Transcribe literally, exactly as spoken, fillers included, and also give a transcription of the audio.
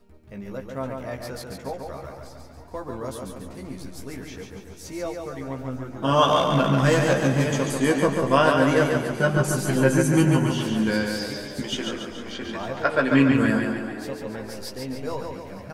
In the electronic access control products, Corbin Russell continues its leadership with the C L thirty-one hundred. اه ما هي هي شخصيتها بطبعها غريبة بتتكلم بس اللذيذ منه مش ال مش ال مش اللي اتقفل منه يعني.